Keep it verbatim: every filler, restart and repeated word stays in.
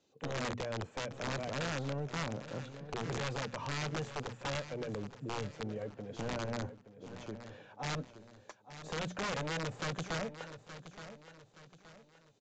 all the way down the fat from the back. Yeah, I've never done it. That's cool. Because there's like the hardness with the fat and then the warmth and the openness. Yeah, yeah. The openness um, so that's great. And then the focus rate?